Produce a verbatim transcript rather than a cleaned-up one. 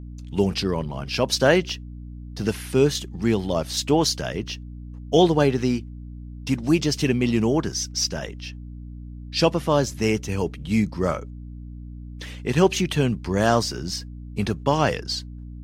launch your online shop stage, to the first real-life store stage, all the way to the "did we just hit a million orders" stage. Shopify's there to help you grow. It helps you turn browsers into buyers